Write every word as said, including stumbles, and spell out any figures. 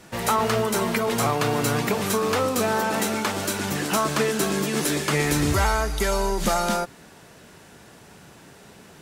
I wanna go, I wanna go for a ride. Hop in the music and rock your body.